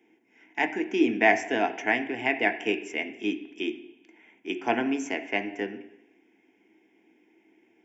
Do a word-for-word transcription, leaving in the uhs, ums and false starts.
Equity investors are trying to have their cakes and eat it. Economists have fathomed